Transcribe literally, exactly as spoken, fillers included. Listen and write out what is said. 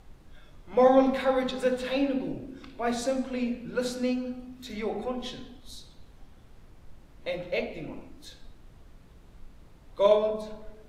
Moral courage is attainable by simply listening to your conscience and acting on it. God